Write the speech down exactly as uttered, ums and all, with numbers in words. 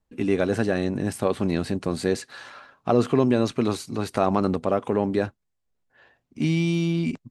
ilegales allá en, en Estados Unidos. Entonces, a los colombianos pues los, los estaba mandando para Colombia. Y